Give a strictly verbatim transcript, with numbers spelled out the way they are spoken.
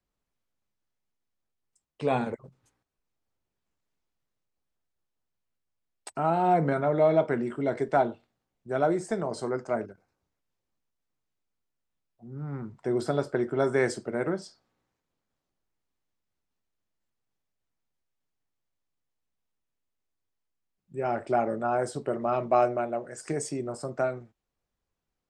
Claro. Ay, me han hablado de la película, ¿qué tal? ¿Ya la viste? No, solo el tráiler. Mm, ¿te gustan las películas de superhéroes? Ya, claro, nada de Superman, Batman. la- Es que sí, no son tan...